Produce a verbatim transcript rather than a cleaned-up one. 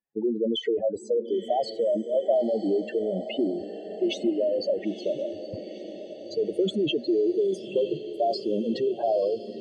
The Windows demonstrate how to set up the fast cam F I ninety-eight twenty-one P H D wireless I P camera. So the first thing you should do is plug the fast cam into the power